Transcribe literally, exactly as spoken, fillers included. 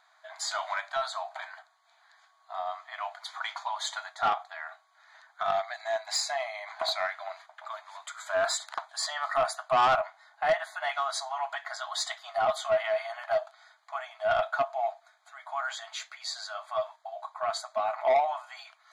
And so when it does open, um, it opens pretty close to the top there. Um, and then the same, sorry, going, going a little too fast, the same across the bottom. I had to finagle this a little bit because it was sticking out, so I, I ended up putting a couple three-quarters inch pieces of uh, oak across the bottom. All of the